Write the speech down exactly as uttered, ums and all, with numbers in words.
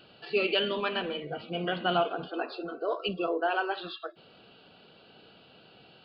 i el nomenament dels membres de l'òrgan seleccionador inclourà la les respectives